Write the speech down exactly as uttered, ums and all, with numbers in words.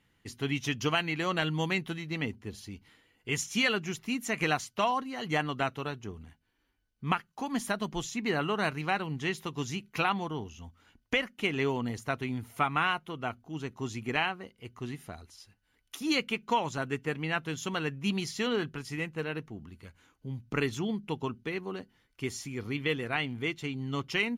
Questo dice Giovanni Leone al momento di dimettersi, e sia la giustizia che la storia gli hanno dato ragione. Ma come è stato possibile allora arrivare a un gesto così clamoroso? Perché Leone è stato infamato da accuse così gravi e così false? Chi e che cosa ha determinato insomma la dimissione del Presidente della Repubblica? Un presunto colpevole che si rivelerà invece innocente